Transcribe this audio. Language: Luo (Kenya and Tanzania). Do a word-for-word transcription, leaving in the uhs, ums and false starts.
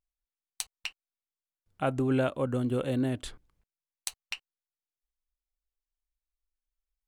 Adhula odonjo e net.